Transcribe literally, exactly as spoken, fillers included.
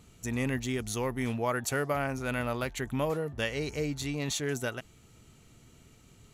in energy-absorbing water turbines and an electric motor, the A A G ensures that